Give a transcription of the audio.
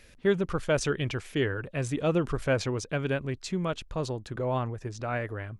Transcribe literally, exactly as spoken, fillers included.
Here the professor interfered, as the other professor was evidently too much puzzled to go on with his diagram.